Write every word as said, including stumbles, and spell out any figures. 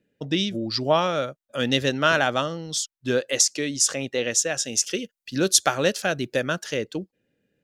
aux joueurs un événement à l'avance de est-ce qu'ils seraient intéressés à s'inscrire. Puis là, tu parlais de faire des paiements très tôt.